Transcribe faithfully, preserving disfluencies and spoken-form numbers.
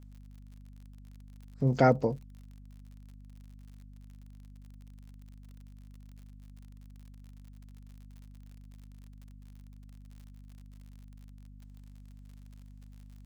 Un capo.